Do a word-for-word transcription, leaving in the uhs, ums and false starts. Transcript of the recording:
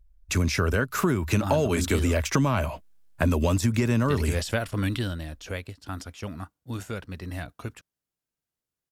to ensure their crew can always go the extra mile. And the ones who get in early. Det kan være svært for myndighederne at tracke transaktioner udført med den her krypto.